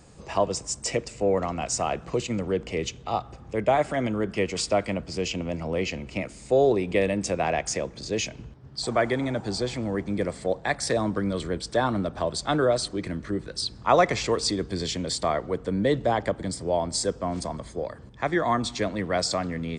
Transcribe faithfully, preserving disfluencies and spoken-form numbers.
pelvis that's tipped forward on that side, pushing the rib cage up. Their diaphragm and rib cage are stuck in a position of inhalation and can't fully get into that exhaled position. So by getting in a position where we can get a full exhale and bring those ribs down and the pelvis under us, we can improve this. I like a short seated position to start with the mid back up against the wall and sit bones on the floor. Have your arms gently rest on your knees.